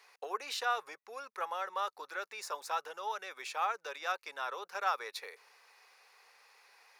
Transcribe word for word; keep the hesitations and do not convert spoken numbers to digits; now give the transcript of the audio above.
ઓડિશા વિપુલ પ્રમાણમાં કુદરતી સંસાધનો અને વિશાળ દરિયા કિનારો ધરાવે છે.